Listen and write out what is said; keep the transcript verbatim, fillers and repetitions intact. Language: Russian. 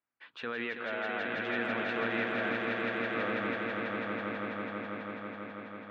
Человека, железного человека.